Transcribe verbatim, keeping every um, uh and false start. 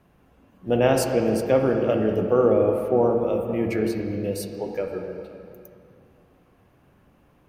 Manasquan is governed under the Borough form of New Jersey municipal government.